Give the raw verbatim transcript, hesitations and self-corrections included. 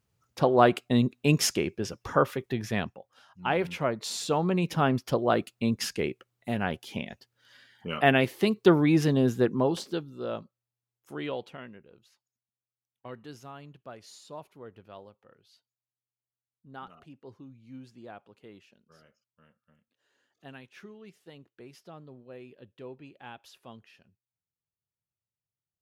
to like Inkscape is a perfect example. Mm-hmm. I have tried so many times to like Inkscape and I can't. Yeah. And I think the reason is that most of the free alternatives are designed by software developers, not no. people who use the applications. Right, right, right. And I truly think based on the way Adobe apps function,